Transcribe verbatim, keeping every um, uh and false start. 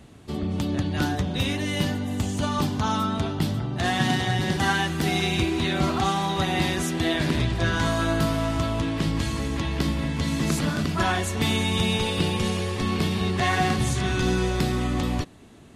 And I did it so hard, and I think you're always miracle. Surprise me.